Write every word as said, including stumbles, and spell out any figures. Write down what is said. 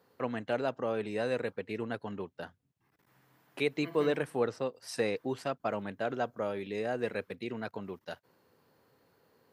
Aumentar la probabilidad de repetir una conducta. ¿Qué tipo de Ujú. refuerzo se usa para aumentar la probabilidad de repetir una conducta?